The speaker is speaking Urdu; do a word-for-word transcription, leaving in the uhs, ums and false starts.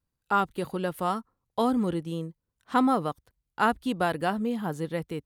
آپ کے خلفاء اور مریدین ہمہ وقت آپ کی بارگاہ میں حاضر رہتے ۔